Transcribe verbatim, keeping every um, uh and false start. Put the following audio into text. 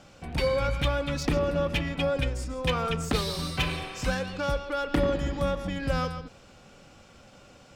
Go a Spanish town of you go listen one song. Side corporal blow him off he lock.